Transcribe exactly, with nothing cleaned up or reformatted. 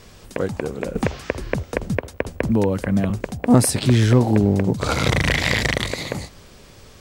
Pode ser, abraço. Boa, Canela. Nossa, que jogo...